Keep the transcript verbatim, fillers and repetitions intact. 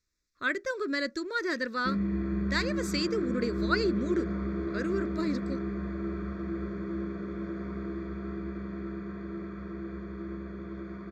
அடுத்தவங்க மேல தும்மாத அதர்வா. தயவு செய்து உன்னுடைய வாயை மூடு. அருவருப்பா இருக்கும்.